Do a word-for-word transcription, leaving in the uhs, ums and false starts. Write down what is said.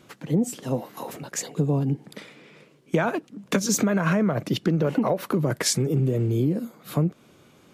Prenzlau aufmerksam geworden? Ja, das ist meine Heimat. Ich bin dort hm. aufgewachsen in der Nähe von